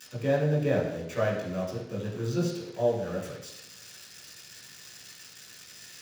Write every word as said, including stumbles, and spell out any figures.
Again and again they tried to melt it, but it resisted all their efforts.